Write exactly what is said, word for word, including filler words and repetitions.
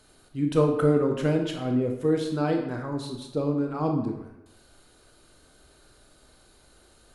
You told Colonel Trench on your first night in the House of Stone and I'm doing.